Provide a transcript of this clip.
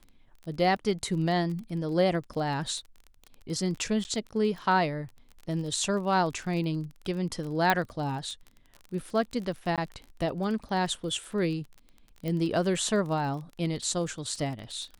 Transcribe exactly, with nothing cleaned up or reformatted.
adapted to men in the latter class, is intrinsically higher than the servile training given to the latter class, reflected the fact that one class was free and the other servile in its social status.